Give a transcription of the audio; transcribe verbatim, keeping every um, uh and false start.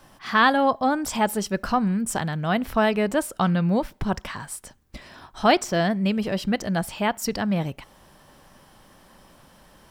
Hallo und herzlich willkommen zu einer neuen Folge des On the Move Podcast. Heute nehme ich euch mit in das Herz Südamerika.